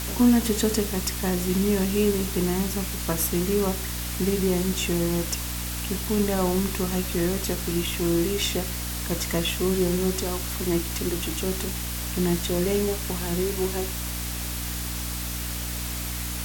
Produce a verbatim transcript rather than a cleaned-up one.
Hakuna chochote katika azimio hili kinaweza kufasiriwa dhidi ya nchi yoyote, kikundi au mtu haki yoyote ya kujishughulisha katika shughuli yoyote au kufanya kitendo chochote kinacholenga kuharibu haki